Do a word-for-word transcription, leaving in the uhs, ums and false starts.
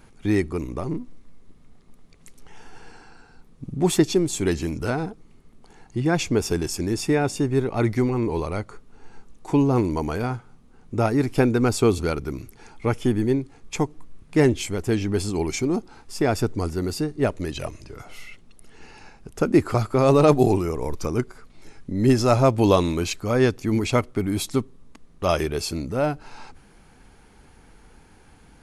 Reagan'dan. Bu seçim sürecinde yaş meselesini siyasi bir argüman olarak kullanmamaya dair kendime söz verdim. Rakibimin çok genç ve tecrübesiz oluşunu siyaset malzemesi yapmayacağım diyor. Tabii kahkahalara boğuluyor ortalık. Mizaha bulanmış, gayet yumuşak bir üslup dairesinde